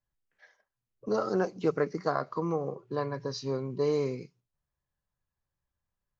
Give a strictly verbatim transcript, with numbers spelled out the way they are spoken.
No, no, yo practicaba como la natación de,